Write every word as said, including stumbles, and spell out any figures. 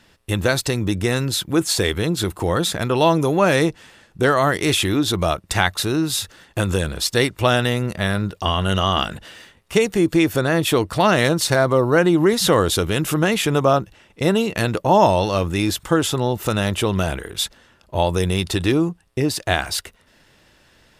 Investing begins with savings, of course, and along the way, there are issues about taxes, and then estate planning, and on and on. K P P Financial clients have a ready resource of information about any and all of these personal financial matters. All they need to do is ask.